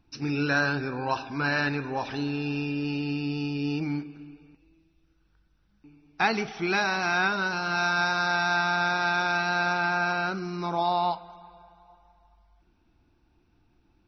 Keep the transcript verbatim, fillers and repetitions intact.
بسم الله الرحمن الرحيم ألف لام را